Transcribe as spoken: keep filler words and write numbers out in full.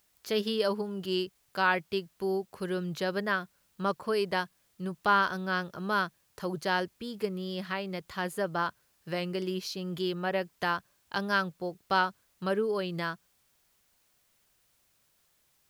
ꯆꯍꯤ ꯑꯍꯨꯝꯒꯤ ꯀꯥꯔꯇꯤꯛꯄꯨ ꯈꯨꯔꯨꯝꯖꯕꯅ ꯃꯈꯣꯏꯗ ꯅꯨꯄꯥ ꯑꯉꯥꯡ ꯑꯃ ꯊꯧꯖꯥꯜ ꯄꯤꯒꯅꯤ ꯍꯥꯏꯅ ꯊꯥꯖꯕ ꯕꯦꯡꯒꯥꯂꯤꯁꯤꯡꯒꯤ ꯃꯔꯛꯇ ꯑꯉꯥꯡ ꯄꯣꯛꯄ ꯃꯔꯨꯑꯣꯏꯅ